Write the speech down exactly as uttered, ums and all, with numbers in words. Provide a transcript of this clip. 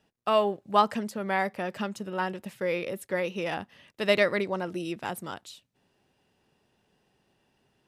oh, welcome to America, come to the land of the free, it's great here, but they don't really want to leave as much.